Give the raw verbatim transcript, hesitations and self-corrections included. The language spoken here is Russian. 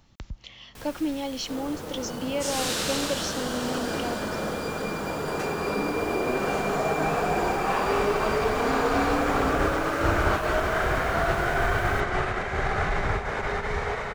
как менялись монстры сбера хендерсона в майнкрафт.